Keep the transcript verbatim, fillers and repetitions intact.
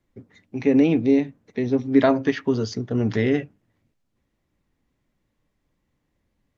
Não queria nem ver. Eles viravam o pescoço assim pra não ver.